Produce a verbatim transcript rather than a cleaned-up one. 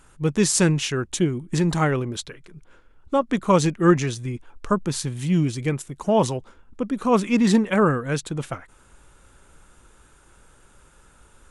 But this censure, too, is entirely mistaken, not because it urges the purposive views against the causal, but because it is in error as to the fact.